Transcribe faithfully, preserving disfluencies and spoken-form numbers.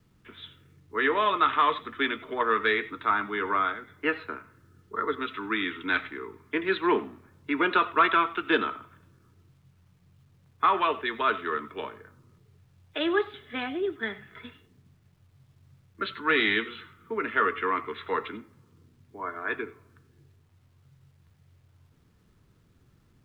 Were you all in the house between a quarter of eight and the time we arrived? Yes, sir. Where was Mister Reeves' nephew? In his room. He went up right after dinner. How wealthy was your employer? He was very wealthy. Mister Reeves, who inherits your uncle's fortune? Why, I do.